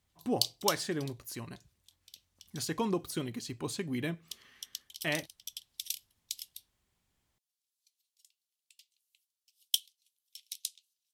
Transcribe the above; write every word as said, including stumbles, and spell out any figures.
può, può essere un'opzione. La seconda opzione che si può seguire è